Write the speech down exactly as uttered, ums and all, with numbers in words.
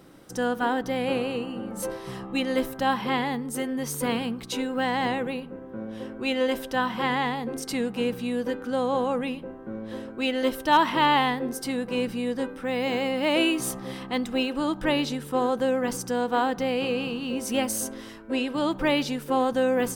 of our days. We lift our hands in the sanctuary. We lift our hands to give you the glory. We lift our hands to give you the praise, and we will praise you for the rest of our days. Yes, we will praise you for the rest